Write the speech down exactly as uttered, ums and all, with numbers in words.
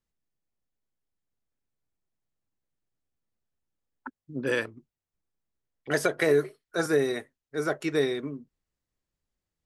De esa que es de es de aquí de